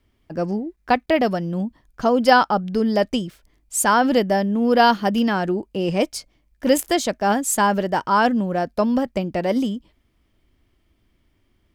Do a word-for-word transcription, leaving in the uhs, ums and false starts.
ಜಾಗವು ಕಟ್ಟಡವನ್ನು ಖವ್ಜಾ ಅಬ್ದುಲ್ ಲತೀಫ್ ಸಾವಿರದ ನೂರ ಹದಿನಾರು ಎಹೆಚ್ ಕ್ರಿಸ್ತ ಶಕ ಸಾವಿರದ ಆರುನೂರ ತೊಂಬತ್ತೆಂಟರಲ್ಲಿ